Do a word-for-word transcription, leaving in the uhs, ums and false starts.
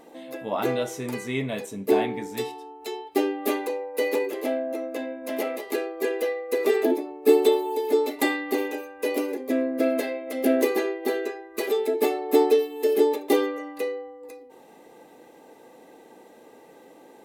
woanders hinsehen als in dein Gesicht.